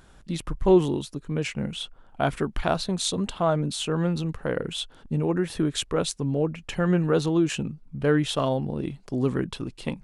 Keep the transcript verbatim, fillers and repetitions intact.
These proposals, the commissioners, after passing some time in sermons and prayers, in order to express the more determined resolution, very solemnly delivered to the king.